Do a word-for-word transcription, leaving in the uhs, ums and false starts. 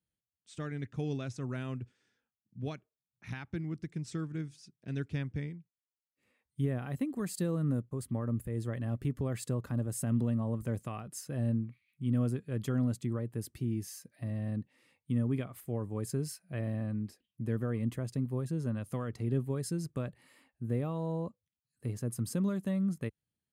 starting to coalesce around what happened with the Conservatives and their campaign? Yeah, I think we're still in the postmortem phase right now. People are still kind of assembling all of their thoughts. And, you know, as a, a journalist, you write this piece and, you know, we got four voices and they're very interesting voices and authoritative voices, but they all, they said some similar things. They